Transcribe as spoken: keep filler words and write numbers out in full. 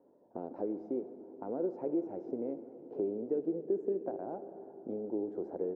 아, 다윗이 아마도 자기 자신의 개인적인 뜻을 따라 인구 조사를